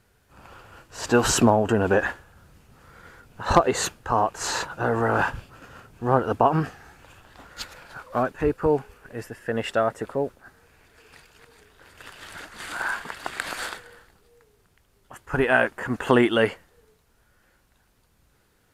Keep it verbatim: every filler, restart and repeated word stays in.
Still smouldering a bit. The hottest parts are uh, right at the bottom. Right people, here's the finished article. I've put it out completely.